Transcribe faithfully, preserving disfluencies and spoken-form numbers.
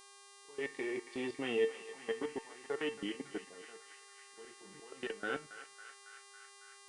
तो एक एक चीज में ये नहीं है, मैं भी तुम्हारी तरह गेम खेलता हूँ, वही फुटबॉल गेम है।